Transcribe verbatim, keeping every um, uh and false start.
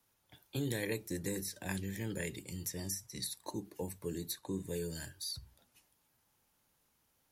Indirect deaths are driven by the intensity, scope of political violence.